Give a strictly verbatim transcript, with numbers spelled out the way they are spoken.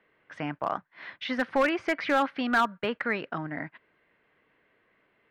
example. She's a forty-six-year-old female bakery owner